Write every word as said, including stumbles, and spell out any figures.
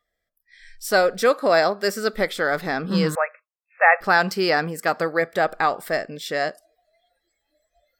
So Joe Coyle, this is a picture of him. He mm-hmm. is like sad clown T M. He's got the ripped up outfit and shit.